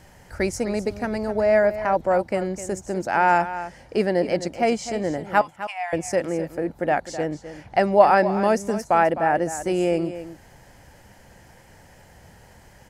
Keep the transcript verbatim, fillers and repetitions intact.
increasingly becoming aware of how broken systems are, even in education and in healthcare and certainly in food production. And what I'm most inspired about is seeing